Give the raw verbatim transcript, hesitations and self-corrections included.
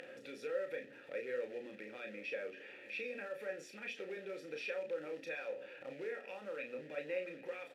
Deserving, I hear a woman behind me shout. She and her friends smashed the windows in the Shelburne Hotel, and we're honouring them by naming Graf